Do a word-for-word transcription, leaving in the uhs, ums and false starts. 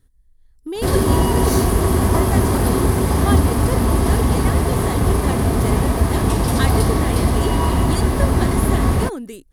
మీకు ఎలాంటి సైబర్ దాడులు జరగకుండా అడ్డుకున్నాయంటే ఎంతో మనశ్శాంతిగా ఉంది.